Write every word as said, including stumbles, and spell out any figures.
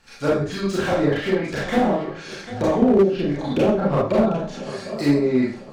והמציאות צריכה ליישר את הקו, ברור שנקודת המבט